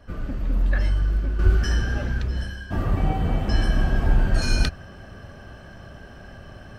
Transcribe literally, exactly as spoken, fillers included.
来たね。